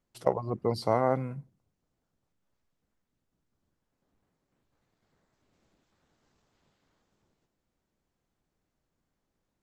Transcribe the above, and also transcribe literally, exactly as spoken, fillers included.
Estavas a pensar.